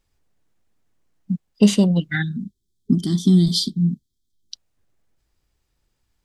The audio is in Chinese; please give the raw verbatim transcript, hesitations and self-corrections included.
谢谢你啊，很高兴认识你。